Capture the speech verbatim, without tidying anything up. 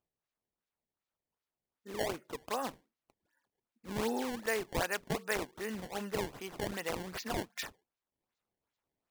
Leker på. Nå løyper jeg på bauten om det ikke kommer regn snart.